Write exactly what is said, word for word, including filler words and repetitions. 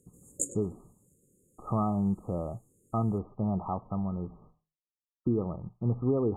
is trying to understand how someone is feeling. And it's really